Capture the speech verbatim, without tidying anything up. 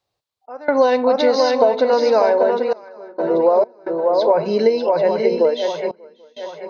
Other languages spoken on the island include Luo, Swahili, and English.